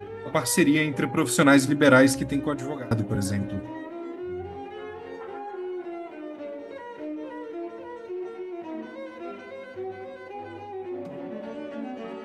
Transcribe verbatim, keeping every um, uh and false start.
a parceria entre profissionais liberais que tem com o advogado, por exemplo.